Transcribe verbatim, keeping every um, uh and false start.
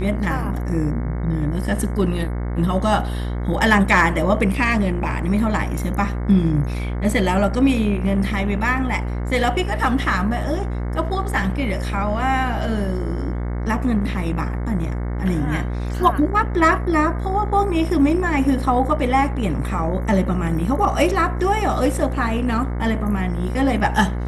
เวียดนามอะเอค่ะอเออแล้วก็สกุลเงินเขาก็โหอลังการแต่ว่าเป็นค่าเงินบาทนี่ไม่เท่าไหร่ใช่ปะอืมแล้วเสร็จแล้วเราก็มีเงินไทยไปบ้างแหละเสร็จแล้วพี่ก็ถามถามไปเอ้ยก็พูดภาษาอังกฤษกับเขาว่าเออรับเงินไทยบาทป่ะเนี่ยอะไรอย่างค่ะเงี้ยบอกค่ะรับรับรับเพราะว่าพวกนี้คือไม่มายคือเขาก็ไปแลกเปลี่ยนของเขาอะไรประมาณนี้เขาบอกเอ้ยรับด้วยเหรอเอ้ยเซอร์ไพรส์เนาะอะไรประมาณนี้ก็เลยแบบเออ